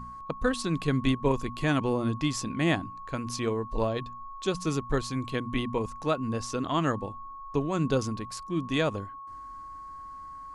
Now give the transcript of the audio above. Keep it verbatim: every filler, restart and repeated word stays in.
A person can be both a cannibal and a decent man, Kanzio replied, just as a person can be both gluttonous and honorable. The one doesn't exclude the other.